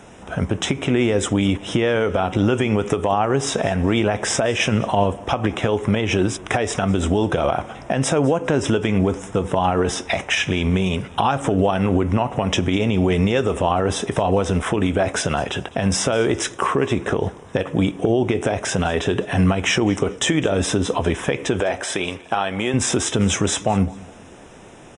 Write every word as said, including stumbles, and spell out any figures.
And particularly as we hear about living with the virus and relaxation of public health measures, case numbers will go up. And so what does living with the virus actually mean? I, for one, would not want to be anywhere near the virus if I wasn't fully vaccinated. And so it's critical that we all get vaccinated and make sure we've got two doses of effective vaccine. Our immune systems respond